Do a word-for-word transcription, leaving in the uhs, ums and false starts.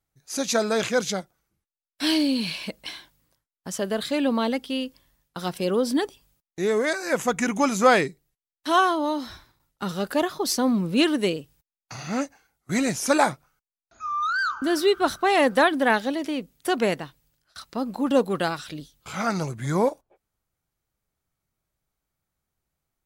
څه چل دی خیر شه؟ صدر خیلو مالکي هغه فیروز نه دی؟ ای فقیر ګل زوی. ها هغه کره خو سم ویر دی. ها ویلې سلا د زوی په خپه درد راغلی دی، ته بیده خپه ګوډه ګوډه اخلي. ها نو بیو